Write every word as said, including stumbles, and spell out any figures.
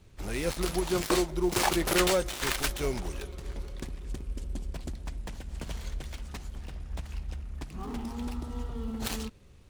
Но если будем друг друга прикрывать, то путем будет.